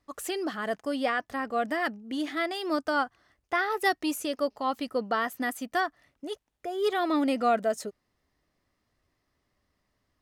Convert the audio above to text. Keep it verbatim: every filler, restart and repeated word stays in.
दक्षिण भारतको यात्रा गर्दा बिहानै म त ताजा पिसिएको कफीको बास्नासित निकै रमाउने गर्दछु।